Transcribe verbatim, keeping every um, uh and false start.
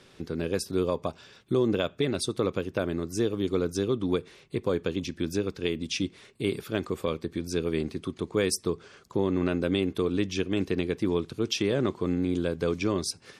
Nel resto d'Europa Londra appena sotto la parità meno zero virgola zero due e poi Parigi più zero virgola tredici e Francoforte più zero virgola venti. Tutto questo con un andamento leggermente negativo oltreoceano, con il Dow Jones